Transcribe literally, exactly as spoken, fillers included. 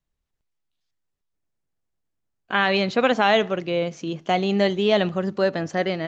Ah, bien, yo para saber, porque si está lindo el día, a lo mejor se puede pensar en